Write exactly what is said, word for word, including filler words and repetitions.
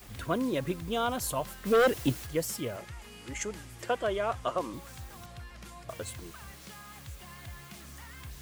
ध्वन्यभिज्ञानसाफ्ट्वेर् इत्यस्य विशुद्धतया अहम् अस्मि।